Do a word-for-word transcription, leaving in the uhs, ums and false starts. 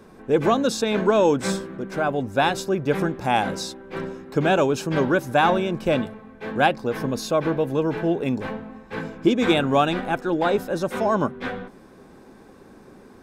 They've run the same roads, but traveled vastly different paths. Kimetto is from the Rift Valley in Kenya, Radcliffe from a suburb of Liverpool, England. He began running after life as a farmer.